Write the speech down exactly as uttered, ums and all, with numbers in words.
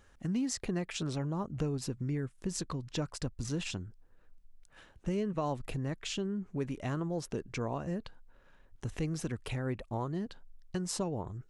And these connections are not those of mere physical juxtaposition. They involve connection with the animals that draw it, the things that are carried on it, and so on.